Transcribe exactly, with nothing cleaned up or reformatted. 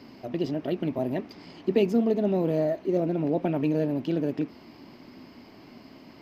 அப்ளிகேஷனை ட்ரை பண்ணி பாருங்கள். இப்போ எக்ஸாம்பிளுக்கு நம்ம ஒரு இதை வந்து நம்ம ஓப்பன் அப்படிங்கிறத நம்ம கீழே இருக்கிறத கிளிக்